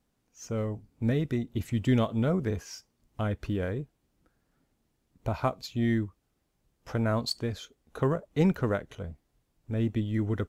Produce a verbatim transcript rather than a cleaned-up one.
So maybe if you do not know this I P A, perhaps you pronounced this correct incorrectly. Maybe you would have